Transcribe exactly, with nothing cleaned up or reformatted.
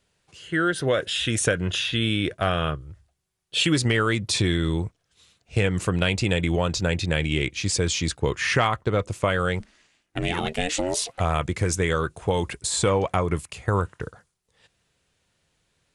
here's what she said. And she, um, she was married to him from nineteen ninety-one to nineteen ninety-eight. She says she's, quote, shocked about the firing and the allegations uh, because they are, quote, so out of character.